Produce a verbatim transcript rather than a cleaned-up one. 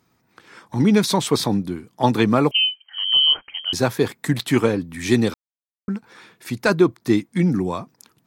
En mille neuf cent soixante-deux, André Malraux, les affaires culturelles du général, fit adopter une loi